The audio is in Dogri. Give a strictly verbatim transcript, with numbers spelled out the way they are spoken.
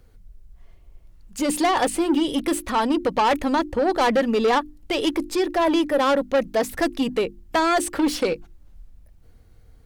जिसलै असें गी इक स्थानी बपार थमां थोक आर्डर मिलेआ ते इक चिरकाली करार उप्पर दसखत कीते तां अस खुश हे।